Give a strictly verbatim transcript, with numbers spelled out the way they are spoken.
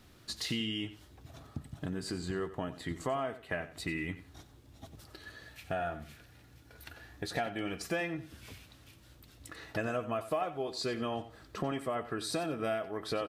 T, and this is zero point two five cap T. Um, it's kind of doing its thing. And then of my five volt signal, twenty-five percent of that works out